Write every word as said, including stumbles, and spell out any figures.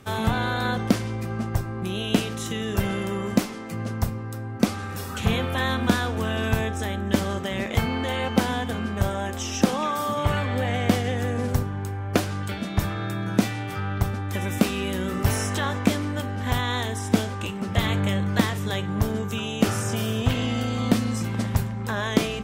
Me too. Can't find my words, I know they're in there, but I'm not sure where. Ever feel stuck in the past, looking back at life like movies?